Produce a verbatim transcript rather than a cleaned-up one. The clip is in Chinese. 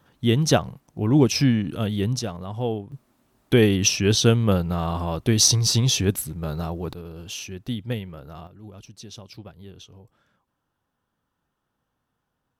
演讲，我如果去呃演讲，然后对学生们啊，对新兴学子们啊，我的学弟妹们啊，如果要去介绍出版业的时候，